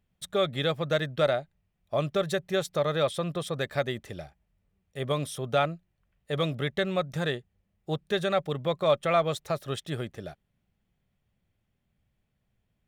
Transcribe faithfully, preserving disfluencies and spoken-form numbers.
ଙ୍କ ଗିରଫଦାରୀ ଦ୍ୱାରା ଅନ୍ତର୍ଜାତୀୟ ସ୍ତରରେ ଅସନ୍ତୋଷ ଦେଖାଦେଇଥିଲା, ଏବଂ ସୁଦାନ ଏବଂ ବ୍ରିଟେନ ମଧ୍ୟରେ ଉତ୍ତେଜନାପୂର୍ବକ ଅଚଳାବସ୍ଥା ସୃଷ୍ଟି ହୋଇଥିଲା ।